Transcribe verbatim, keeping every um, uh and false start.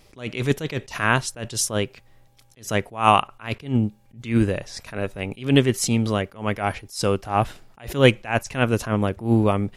like if it's like a task that just like is like, wow, I can do this kind of thing, even if it seems like, oh my gosh, it's so tough. I feel like that's kind of the time I'm like, ooh, I'm